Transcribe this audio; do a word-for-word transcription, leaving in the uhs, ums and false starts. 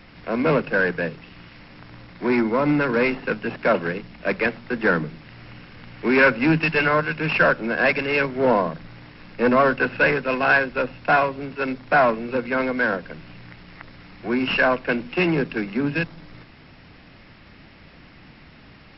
a military base. We won the race of discovery against the Germans. We have used it in order to shorten the agony of war, in order to save the lives of thousands and thousands of young Americans. We shall continue to use it